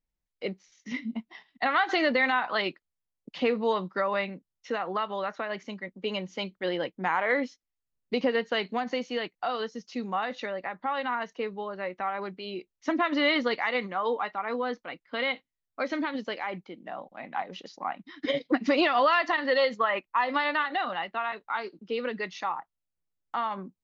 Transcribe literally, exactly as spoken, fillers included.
it's and I'm not saying that they're not like capable of growing to that level. That's why like sync being in sync really like matters because it's like once they see like, oh, this is too much, or like I'm probably not as capable as I thought I would be. Sometimes it is like I didn't know I thought I was, but I couldn't. Or sometimes it's like I didn't know and I was just lying. But you know, a lot of times it is like I might have not known. I thought I, I gave it a good shot. Um,